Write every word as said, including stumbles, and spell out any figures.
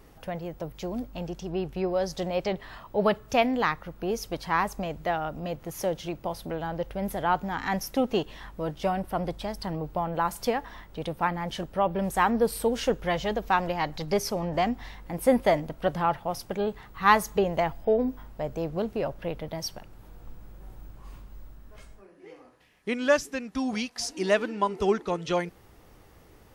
twentieth of June, N D T V viewers donated over ten lakh rupees, which has made the made the surgery possible. Now, the twins Aradhana and Stuti were joined from the chest and moved on last year. Due to financial problems and the social pressure, the family had to disown them, and since then, the Pradhar Hospital has been their home, where they will be operated as well. In less than two weeks, eleven-month-old conjoined